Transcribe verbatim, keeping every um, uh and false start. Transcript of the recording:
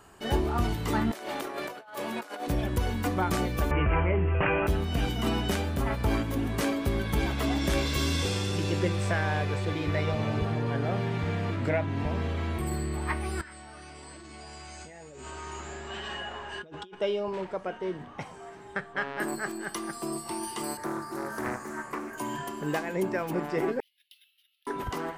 Bakit nagdidipid? Didipid sa gasolina yung ano, Grab mo. Yan. Nagkita yung mga kapatid. Handa ka na yung chamot, Jello.